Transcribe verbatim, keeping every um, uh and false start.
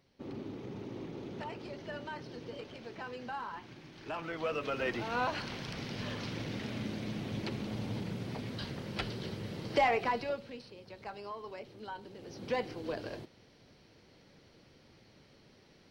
Thank you so much, Mister Hickey, for coming by. Lovely weather, my lady. Uh... Derek, I do appreciate your coming all the way from London in this dreadful weather.